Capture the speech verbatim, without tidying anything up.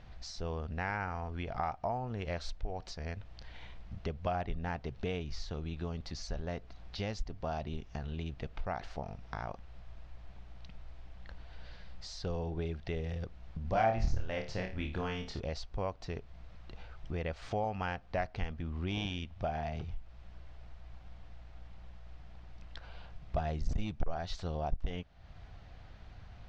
So now we are only exporting the body, not the base. So we're going to select just the body and leave the platform out. So with the body selected, we're going to export it with a format that can be read by by ZBrush. So I think